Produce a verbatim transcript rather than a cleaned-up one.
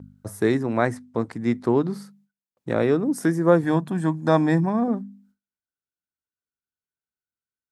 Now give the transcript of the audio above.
seis, o mais punk de todos. E aí eu não sei se vai vir outro jogo da mesma.